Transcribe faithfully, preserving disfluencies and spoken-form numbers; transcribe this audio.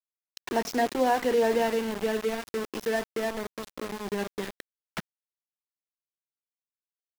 Matxinatuak herrialdearen erdialdean isolatzea lortu zuen Iriartek.